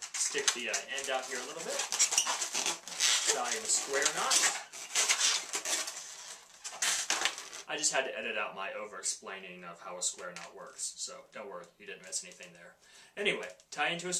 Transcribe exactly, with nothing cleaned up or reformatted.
stick the uh, end out here a little bit. Tie in a square knot. I just had to edit out my over-explaining of how a square knot works, so don't worry, you didn't miss anything there. Anyway, tie into a